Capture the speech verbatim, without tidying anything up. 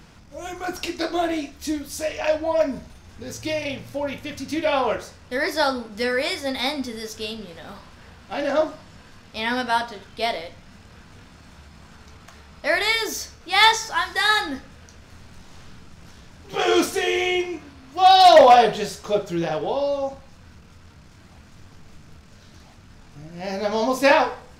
Alright, let's get the money to say I won this game. forty, fifty-two dollars. There is a there is an end to this game, you know. I know. And I'm about to get it. There it is! Yes, I'm done! Boosting! Whoa, I just clipped through that wall. And I'm almost out.